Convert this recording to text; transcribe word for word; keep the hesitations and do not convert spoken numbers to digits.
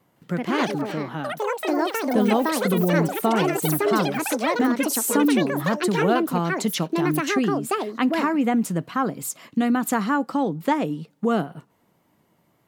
Prepare them for her. The logs for the warm fires in the palace meant that someone had to work hard to chop down the trees and carry them to the palace, no matter how cold they were.